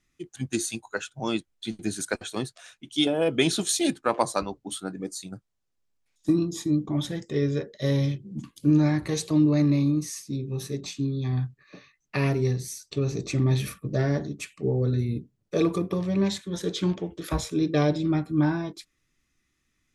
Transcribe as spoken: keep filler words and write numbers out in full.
trinta e cinco questões, trinta e seis questões, e que é bem suficiente para passar no curso, né, de medicina. Sim, sim, com certeza. É, na questão do Enem, se você tinha áreas que você tinha mais dificuldade, tipo, ali, pelo que eu tô vendo, acho que você tinha um pouco de facilidade em matemática,